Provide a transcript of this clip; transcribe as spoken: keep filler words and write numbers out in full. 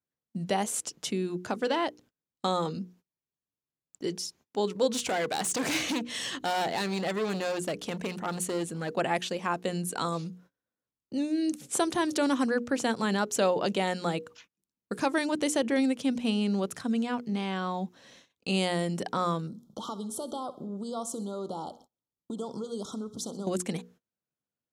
best to cover that. Um, it's we'll we'll just try our best, okay? Uh, I mean, everyone knows that campaign promises and like what actually happens um, sometimes don't one hundred percent line up. So again, like we're covering what they said during the campaign, what's coming out now, and um, having said that, we also know that we don't really one hundred percent know what's going to